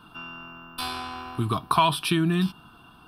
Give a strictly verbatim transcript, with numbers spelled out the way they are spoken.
We've got cost tuning.